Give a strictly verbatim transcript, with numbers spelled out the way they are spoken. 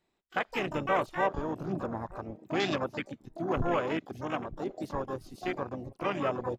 Backerid on taas H B O-d ründama hakanud. Kui eelnevalt tekitati uue hooaja eetris olemata episoode, siis seekord on kontrolli alla võetud